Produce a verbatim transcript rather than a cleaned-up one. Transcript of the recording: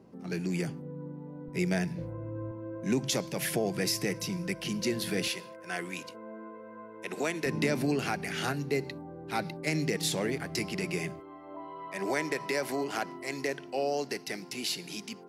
Hallelujah. Amen. Luke chapter four verse thirteen, the King James Version, and I read, and when the devil had handed, had ended, sorry, I take it again. And when the devil had ended all the temptation, he